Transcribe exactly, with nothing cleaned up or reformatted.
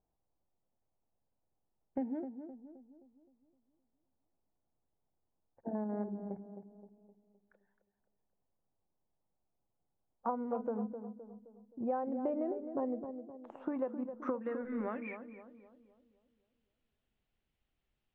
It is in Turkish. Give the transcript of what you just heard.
Hı hı. Hmm, anladım. Yani benim hani suyla bir problemim var.